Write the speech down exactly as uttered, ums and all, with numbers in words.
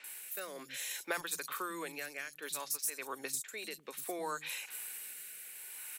film. Members of the crew and young actors also say they were mistreated before